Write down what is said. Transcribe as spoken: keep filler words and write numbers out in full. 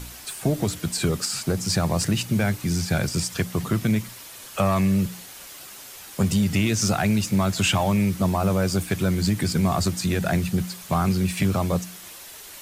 Fokusbezirks. Letztes Jahr war es Lichtenberg, dieses Jahr ist es Treptow-Köpenick. Ähm, und die Idee ist es eigentlich mal zu schauen, normalerweise Vettler Musik ist immer assoziiert eigentlich mit wahnsinnig viel Rambaz.